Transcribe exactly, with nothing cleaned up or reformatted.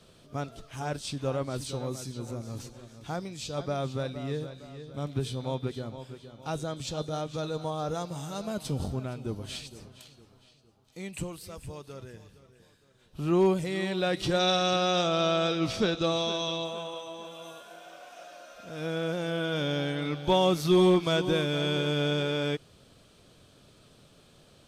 من هر چی دارم از شما سینه زن است. همین شب اولیه من به شما بگم ازم شب اول محرم همه تون خوننده باشید. اینطور صفا داره روحی لک الفدا باز اومده